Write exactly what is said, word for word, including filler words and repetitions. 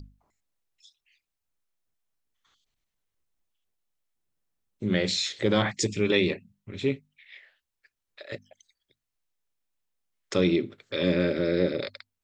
ماشي كده، واحد صفر ليا. ماشي. طيب آه